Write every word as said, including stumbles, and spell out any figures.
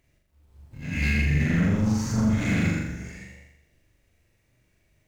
You forgive me.